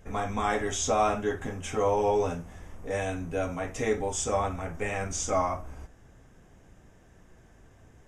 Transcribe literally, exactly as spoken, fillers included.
my miter saw under control, and and uh, my table saw and my band saw.